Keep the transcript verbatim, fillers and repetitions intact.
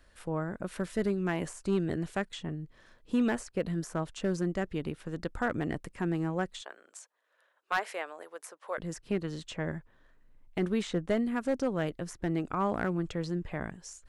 For, of forfeiting my esteem and affection, he must get himself chosen deputy for the department at the coming elections. My family would support his candidature, and we should then have the delight of spending all our winters in Paris.